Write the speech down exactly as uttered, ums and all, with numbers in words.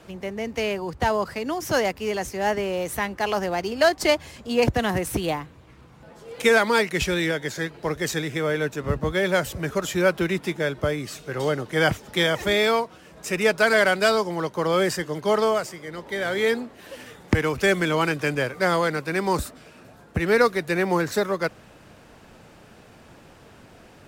Intendente Gustavo Genuso, de aquí de la ciudad de San Carlos de Bariloche, y esto nos decía. Queda mal que yo diga que se, por qué se elige Bariloche, porque es la mejor ciudad turística del país, pero bueno, queda, queda feo, sería tan agrandado como los cordobeses con Córdoba, así que no queda bien, pero ustedes me lo van a entender. No, bueno, tenemos, primero que tenemos el Cerro Cat